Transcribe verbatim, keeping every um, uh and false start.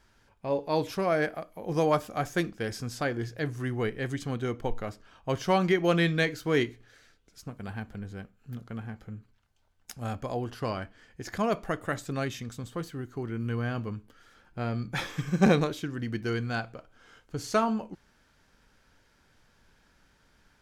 I'll I'll try, although I th- I think this and say this every week, every time I do a podcast, I'll try and get one in next week. It's not going to happen, is it? Not going to happen. Uh, but I will try. It's kind of procrastination because I'm supposed to record a new album. Um, and I should really be doing that. But for some...